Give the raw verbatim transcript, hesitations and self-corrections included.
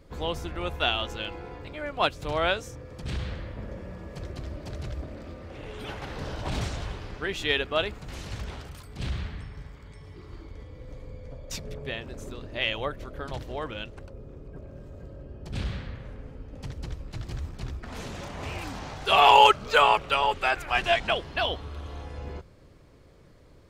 Closer to a thousand. Thank you very much, Torres. Appreciate it, buddy. Bandit still. Hey, it worked for Colonel Forbin. Oh, no, no, that's my deck. No, no.